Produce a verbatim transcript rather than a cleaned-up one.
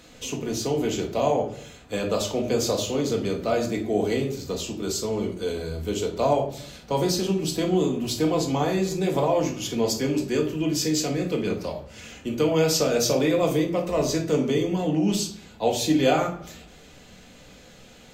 Supressão vegetal, é, das compensações ambientais decorrentes da supressão é, vegetal, talvez seja um dos temas, dos temas mais nevrálgicos que nós temos dentro do licenciamento ambiental. Então essa, essa lei ela vem para trazer também uma luz, auxiliar